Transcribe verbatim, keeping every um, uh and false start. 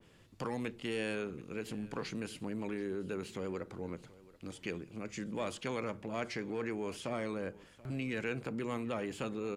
Promet je, recimo, u prošlom mjesecu smo imali devetsto eura prometa na skeli. Znači, dva skelera plaće, gorivo, sajle, nije rentabilan, da, i sad